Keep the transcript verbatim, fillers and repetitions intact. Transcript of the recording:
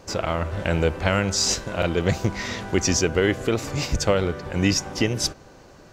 Are, and the parents are living, which is a very filthy toilet, and these gins